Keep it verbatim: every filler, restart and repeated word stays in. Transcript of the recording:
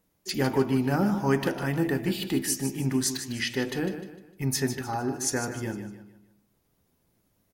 Jagodina heute eine der wichtigsten Industriestädte in Zentralserbien.